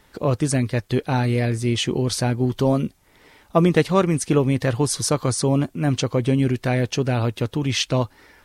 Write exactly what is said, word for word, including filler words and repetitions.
a tizenkettő á jelzésű országúton. A mintegy harminc kilométer hosszú szakaszon nem csak a gyönyörű tájat csodálhatja turista,